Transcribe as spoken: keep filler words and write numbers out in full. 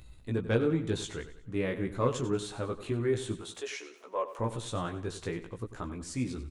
In the Bellary district, the agriculturists have a curious superstition about prophesying the state of a coming season.